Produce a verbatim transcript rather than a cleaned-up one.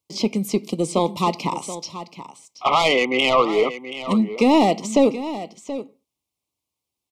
Chicken Soup for the Soul podcast. Soul podcast. Hi, Amy. How are you? Hi, Amy. How are I'm you? Good. I'm so good. So.